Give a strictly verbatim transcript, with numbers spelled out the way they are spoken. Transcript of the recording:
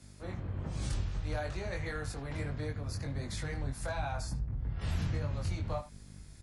The idea here is that we need a vehicle that's going to be extremely fast to be able to keep up